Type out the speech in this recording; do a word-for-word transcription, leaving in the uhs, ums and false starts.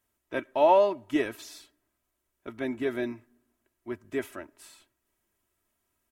that all gifts have been given with difference.